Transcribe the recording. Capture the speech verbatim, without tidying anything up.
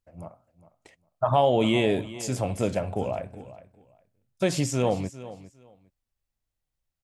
嘛。然后我爷爷是从浙江过来的，所以其实我们